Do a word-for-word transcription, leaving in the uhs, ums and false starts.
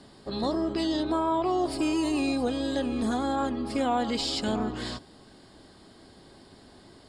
أمر بالمعروف ولا انهى عن فعل الشر.